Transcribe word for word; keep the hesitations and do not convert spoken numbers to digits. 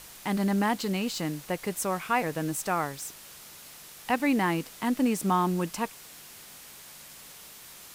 and an imagination that could soar higher than the stars. Every night, Anthony's mom would text